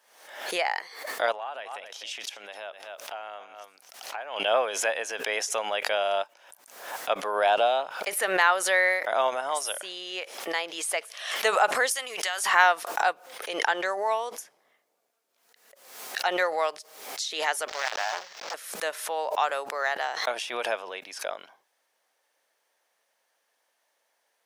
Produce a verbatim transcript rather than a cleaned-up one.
Yeah. Or a lot, I think. He shoots from the hip. Um, I don't know. Is that is it based on like a a Beretta? It's a Mauser. Oh, Mauser. C ninety-six. The a person who does have a in Underworld. Underworld, she has a Beretta, the, the full auto Beretta. Oh, she would have a lady's gun.